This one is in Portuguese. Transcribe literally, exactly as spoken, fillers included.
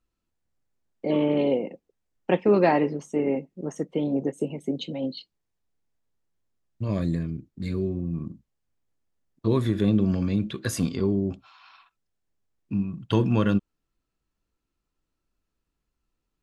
É, para que lugares você você tem ido assim recentemente? Olha, eu tô vivendo um momento, assim, eu hum, tô morando